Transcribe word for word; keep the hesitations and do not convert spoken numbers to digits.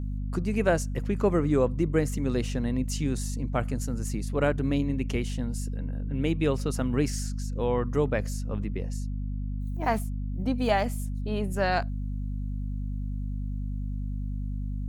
Could you give us a quick overview of deep brain stimulation and its use in Parkinson's disease? What are the main indications and, and maybe also some risks or drawbacks of D B S? Yes, D B S is a